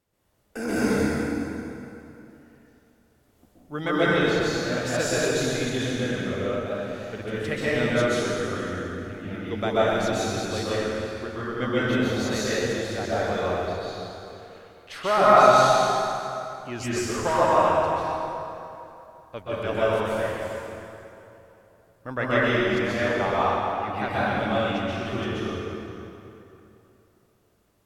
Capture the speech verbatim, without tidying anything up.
Remember this, and I've said this to you just a minute ago, but if you're taking notes or you go back and listen to this later, remember Jesus said exactly like this. Trust is the product of developed faith. Remember I gave you the example about you have money to put into it.